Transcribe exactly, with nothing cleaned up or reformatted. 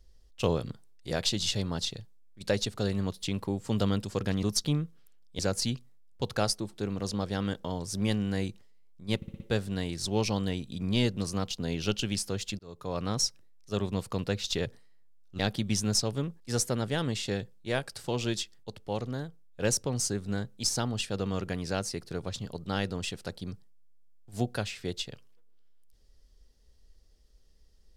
Czołem, jak się dzisiaj macie? Witajcie w kolejnym odcinku Fundamentów Organizmu Ludzkim, podcastu, w którym rozmawiamy o zmiennej, niepewnej, złożonej i niejednoznacznej rzeczywistości dookoła nas, zarówno w kontekście jak i biznesowym, i zastanawiamy się, jak tworzyć odporne, responsywne i samoświadome organizacje, które właśnie odnajdą się w takim wuka świecie.